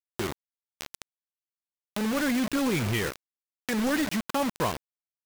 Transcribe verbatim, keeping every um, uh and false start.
And what are you doing here? And where did you come from?